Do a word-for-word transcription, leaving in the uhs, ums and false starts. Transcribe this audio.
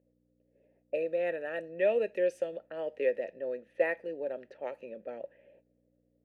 Amen. And I know that there's some out there that know exactly what I'm talking about.